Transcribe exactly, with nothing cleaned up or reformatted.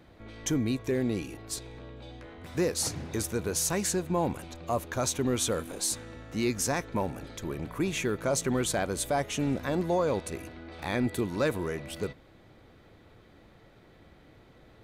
to meet their needs. This is the decisive moment of customer service, the exact moment to increase your customer satisfaction and loyalty and to leverage the